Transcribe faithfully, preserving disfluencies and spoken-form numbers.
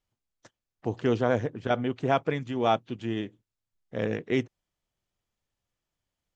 porque eu já, já meio que reaprendi o hábito de é, eita,